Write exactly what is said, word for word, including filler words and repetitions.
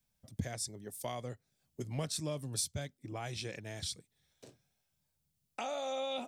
the passing of your father. With much love and respect, Elijah and Ashley. Uh,